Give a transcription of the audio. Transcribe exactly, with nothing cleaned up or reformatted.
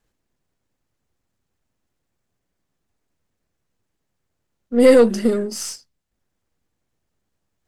Meu Deus.